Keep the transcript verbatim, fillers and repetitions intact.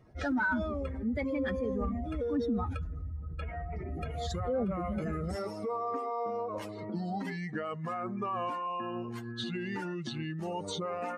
干嘛？你在天哪卸妆？为什么？因为我不配。